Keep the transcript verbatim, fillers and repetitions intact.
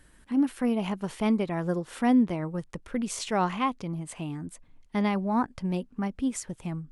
I'm afraid I have offended our little friend there with the pretty straw hat in his hands, and I want to make my peace with him."